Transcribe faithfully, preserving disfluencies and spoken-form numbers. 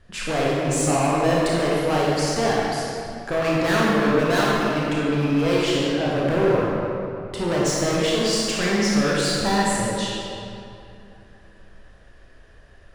Shui and Saw led to a flight of steps, going downward without the intermediation of a door, to a spacious transverse passage.